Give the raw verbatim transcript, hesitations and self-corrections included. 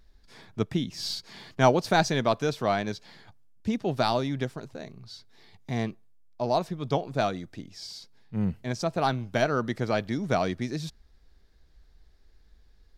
The peace. Now, what's fascinating about this, Ryan, is people value different things. And a lot of people don't value peace. Mm. And it's not that I'm better because I do value peace. It's just